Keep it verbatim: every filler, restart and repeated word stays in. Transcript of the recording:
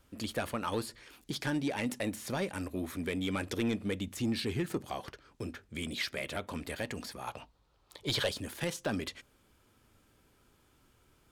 Endlich davon aus, ich kann die eins eins zwei anrufen, wenn jemand dringend medizinische Hilfe braucht, und wenig später kommt der Rettungswagen. Ich rechne fest damit,